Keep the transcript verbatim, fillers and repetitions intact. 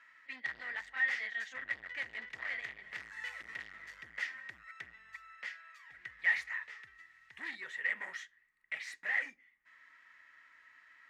Pintando las paredes resuelve lo que bien puede. Ya está. Tú y yo seremos Spray